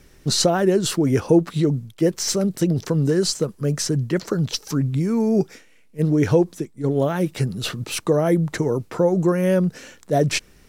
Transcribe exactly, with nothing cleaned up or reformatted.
side is we hope you'll get something from this that makes a difference for you, and we hope that you'll like and subscribe to our program. That's